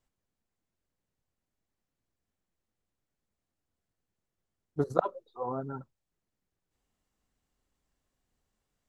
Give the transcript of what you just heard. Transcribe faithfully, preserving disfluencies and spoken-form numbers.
بالظبط. هو انا